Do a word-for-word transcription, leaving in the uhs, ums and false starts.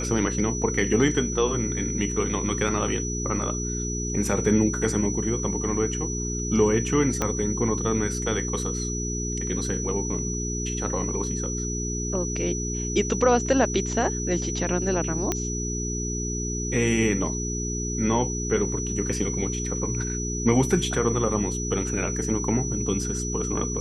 se me imaginó, porque yo lo he intentado en, en micro y no, no queda nada bien, para nada. En sartén nunca se me ha ocurrido, tampoco no lo he hecho. Lo he hecho en sartén con otra mezcla de cosas. De que no sé, huevo con chicharrón o algo así, ¿sabes? Ok. ¿Y tú probaste la pizza del chicharrón de la Ramos? Eh, no. No, pero porque yo casi no como chicharrón. Me gusta el chicharrón de la Ramos, pero en general casi no como, entonces por eso no la